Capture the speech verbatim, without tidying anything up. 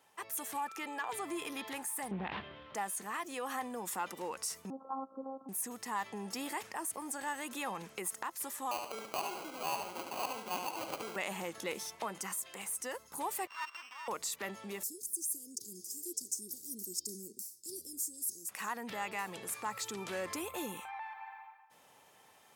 Ab sofort genauso wie Ihr Lieblingssender. Das Radio Hannover Brot. Zutaten direkt aus unserer Region ist ab sofort erhältlich. Und das Beste? Pro Brot spenden wir fünfzig Cent an karitative Einrichtungen. Alle Infos auf kahlenberger Bindestrich backstube punkt de.